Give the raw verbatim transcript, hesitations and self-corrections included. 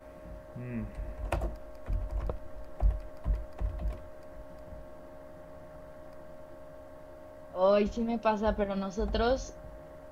Hmm. Hoy sí me pasa, pero nosotros